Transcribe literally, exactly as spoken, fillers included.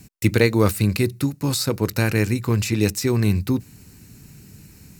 Ti prego affinché tu possa portare riconciliazione in tutti